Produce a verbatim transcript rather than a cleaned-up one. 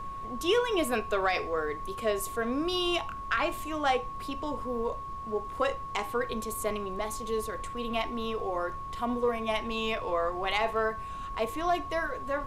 dealing isn't the right word, because for me, I feel like people who will put effort into sending me messages or tweeting at me or Tumblring at me or whatever, I feel like they're they're